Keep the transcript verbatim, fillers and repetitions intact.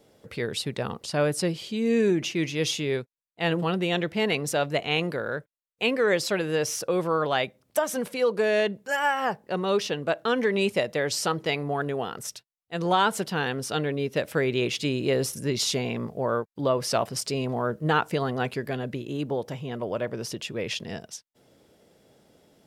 peers who don't. So it's a huge, huge issue. And one of the underpinnings of the anger, anger is sort of this over like, doesn't feel good, ah, emotion, but underneath it, there's something more nuanced. And lots of times underneath it for A D H D is the shame or low self-esteem or not feeling like you're going to be able to handle whatever the situation is.